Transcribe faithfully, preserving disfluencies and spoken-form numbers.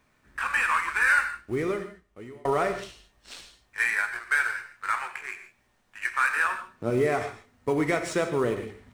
Come in, are you there? Wheeler, are you all right? Hey, I've been better, but I'm okay. Did you find help? Oh, uh, yeah, but we got separated.